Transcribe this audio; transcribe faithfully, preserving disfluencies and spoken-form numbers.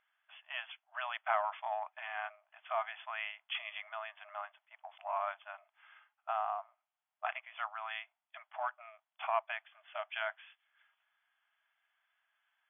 is really powerful, and it's obviously changing millions and millions of people's lives. And um, I think these are really important topics and subjects.